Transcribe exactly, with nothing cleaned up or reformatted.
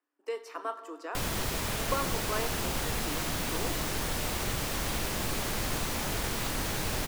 때 자막 조작, 누가 누가의